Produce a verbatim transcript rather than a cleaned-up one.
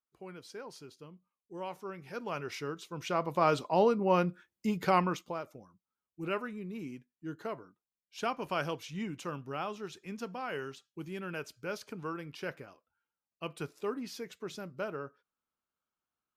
point of sale system, we're offering Headliner shirts from Shopify's all-in-one e-commerce platform. Whatever you need, you're covered. Shopify helps you turn browsers into buyers with the internet's best converting checkout. Up to thirty-six percent better